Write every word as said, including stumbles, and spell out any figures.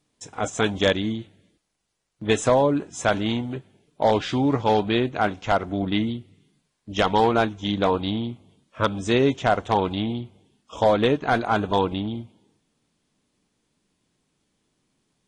السنجری، وصال سلیم، عاشور حامد الکربولی، جمال الگیلانی، حمزه کرتانی، خالد الالوانی،